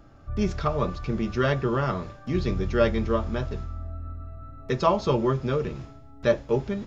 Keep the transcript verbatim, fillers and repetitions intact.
These columns can be dragged around using the drag and drop method. It's also worth noting that open